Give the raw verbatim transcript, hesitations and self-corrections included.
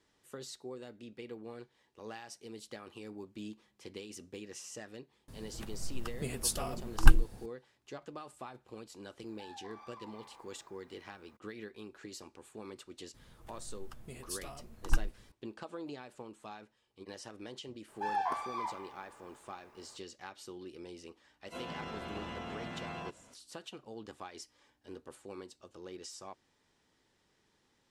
First score, that'd be beta one. The last image down here would be today's beta seven. And as you can see there, the performance on the single core dropped about five points, nothing major, but the multi-core score did have a greater increase on performance, which is also great. As I've been covering the iPhone five, and as I've mentioned before, the performance on the iPhone five is just absolutely amazing. I think Apple's doing a great job with such an old device and the performance of the latest software.